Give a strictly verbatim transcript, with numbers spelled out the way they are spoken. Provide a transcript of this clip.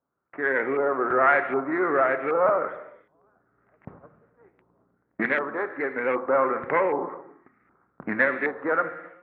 Okay, whoever rides with you rides with us. You never did get me those Belden poles. You never did get them?